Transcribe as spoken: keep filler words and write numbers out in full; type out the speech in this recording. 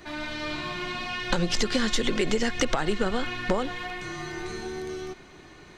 আমি কি তোকে আঁচলে বেঁধে রাখতে পারি বাবা? বল।